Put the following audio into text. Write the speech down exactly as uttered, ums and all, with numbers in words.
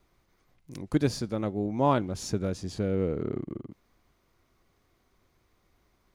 kuidas seda nagu maailmas seda siis